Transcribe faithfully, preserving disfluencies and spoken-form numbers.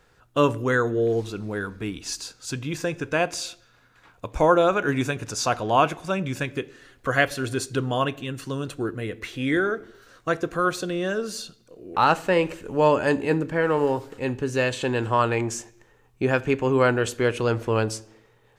of werewolves and werebeasts. So do you think that that's a part of it, or do you think it's a psychological thing? Do you think that perhaps there's this demonic influence where it may appear like the person is? I think, well, in, in the paranormal, in possession and hauntings, you have people who are under spiritual influence.